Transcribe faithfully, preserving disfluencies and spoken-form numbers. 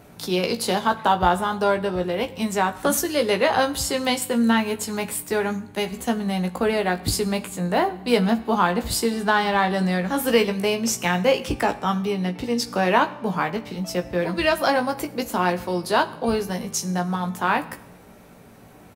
ikiye, üçe, hatta bazen dörde bölerek incelttim. Fasulyeleri ön pişirme işleminden geçirmek istiyorum ve vitaminlerini koruyarak pişirmek için de B M F buharlı pişiriciden yararlanıyorum. Hazır elimdeymişken de iki kattan birine pirinç koyarak buharlı pirinç yapıyorum. Bu biraz aromatik bir tarif olacak. O yüzden içinde mantar,